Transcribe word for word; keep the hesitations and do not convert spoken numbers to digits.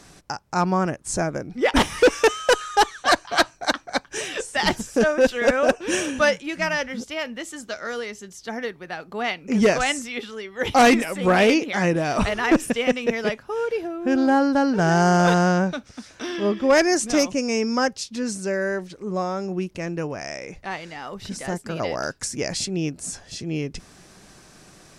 I- I'm on at seven. Yeah. That's so true. But you got to understand, this is the earliest it started without Gwen. Yes. Gwen's usually really I know, right? Here. I know. And I'm standing here like, hooty hoo. La la la. Well, Gwen is no. taking a much deserved long weekend away. I know. She Just does that girl need it. works. Yeah, she needs, she needed to